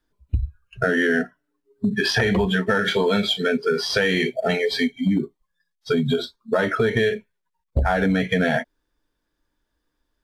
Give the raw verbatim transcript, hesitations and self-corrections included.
or your disabled your virtual instrument to save on your C P U. So you just right click it, hide and make an act.